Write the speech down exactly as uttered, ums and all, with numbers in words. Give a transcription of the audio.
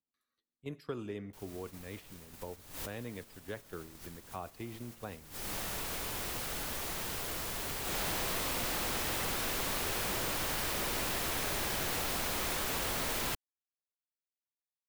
Intra-limb coordination involves the planning of trajectories in the Cartesian plane.